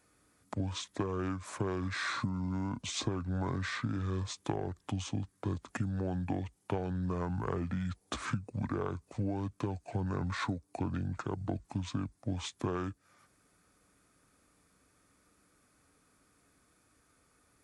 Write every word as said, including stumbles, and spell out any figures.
osztály felső szegmenséhez tartozott, tehát kimondottan nem elit figurák voltak, hanem sokkal inkább a középosztály.